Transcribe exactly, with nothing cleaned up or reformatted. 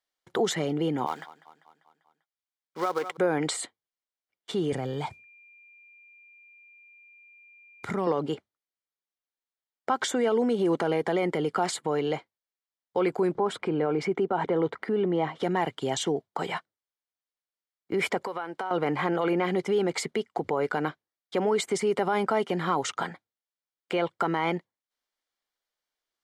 usein vinoon. Robert Burns, Hiirelle. Prologi. Paksuja lumihiutaleita lenteli kasvoille. Oli kuin poskille olisi tipahdellut kylmiä ja märkiä suukkoja. Yhtä kovan talven hän oli nähnyt viimeksi pikkupoikana ja muisti siitä vain kaiken hauskan. Kelkkamäen,